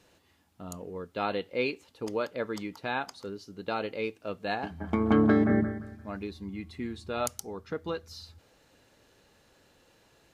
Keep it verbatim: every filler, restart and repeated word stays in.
uh, or dotted eighth to whatever you tap. So this is the dotted eighth of that. Want to do some U two stuff or triplets.